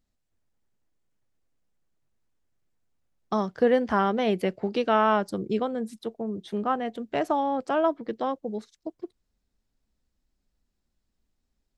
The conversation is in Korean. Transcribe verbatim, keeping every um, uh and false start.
어, 그른 다음에 이제 고기가 좀 익었는지 조금 중간에 좀 빼서 잘라보기도 하고, 뭐,